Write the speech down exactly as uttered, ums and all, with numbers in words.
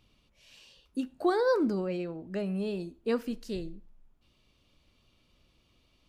E quando eu ganhei, eu fiquei...